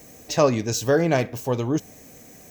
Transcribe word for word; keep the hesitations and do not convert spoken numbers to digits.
tell you, this very night before the rooster